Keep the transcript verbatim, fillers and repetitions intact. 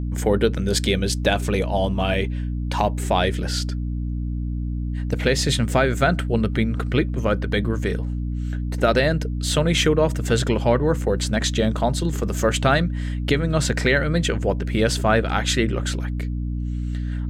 afford it, then this game is definitely on my top five list. The PlayStation five event wouldn't have been complete without the big reveal. To that end, Sony showed off the physical hardware for its next-gen console for the first time, giving us a clear image of what the P S five actually looks like.